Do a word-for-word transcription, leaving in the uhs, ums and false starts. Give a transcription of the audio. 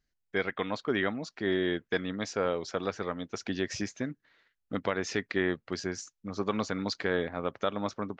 te reconozco, digamos, que te animes a usar las herramientas que ya existen. Me parece que pues es, nosotros nos tenemos que adaptar lo más pronto